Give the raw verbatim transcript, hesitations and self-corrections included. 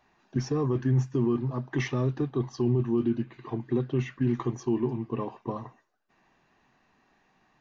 Die Serverdienste wurden abgeschaltet und somit wurde die komplette Spielkonsole unbrauchbar.